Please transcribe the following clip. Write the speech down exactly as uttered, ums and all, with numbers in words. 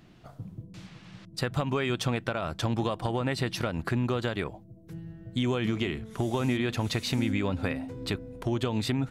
재판부의 요청에 따라 정부가 법원에 제출한 근거 자료. 이월 육일 보건의료정책심의위원회, 즉 보정심